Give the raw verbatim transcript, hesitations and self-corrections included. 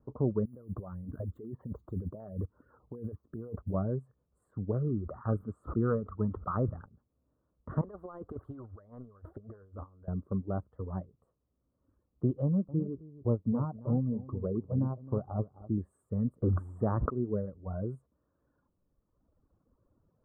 vertical window blinds adjacent to the bed where the spirit was swayed as the spirit went by them, kind of like if you ran your fingers on them from left to right. The energy was not only great enough for us to sense exactly where it was,